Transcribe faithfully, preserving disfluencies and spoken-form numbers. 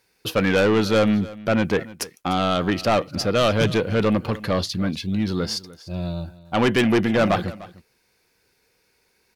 What's funny though was um, Benedict uh, reached out and said, "Oh, I heard you, heard on a podcast you mentioned Userlist," uh, and we've been we've been going back.